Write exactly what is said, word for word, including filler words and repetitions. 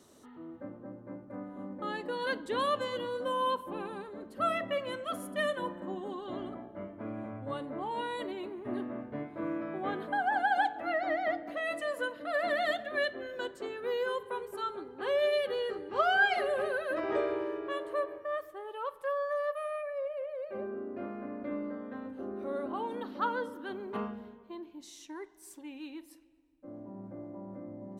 I got a job in a law firm, typing in the steno pool. One morning, one hundred pages of handwritten material from some lady lawyer and her method of delivery. Her own husband in his shirt sleeves.